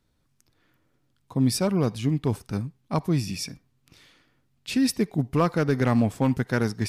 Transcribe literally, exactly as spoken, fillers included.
Comisarul adjunct oftă, apoi zise: ce este cu placa de gramofon pe care ați găsit